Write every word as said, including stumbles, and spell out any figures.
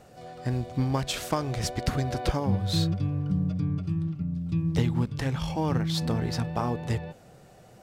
and much fungus between the toes. They would tell horror stories about the